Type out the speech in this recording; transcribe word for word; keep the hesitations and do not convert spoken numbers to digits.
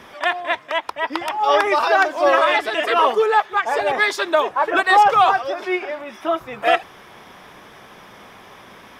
He always does it. It's a typical left back celebration though. Look, let's go. To beat him is tossing.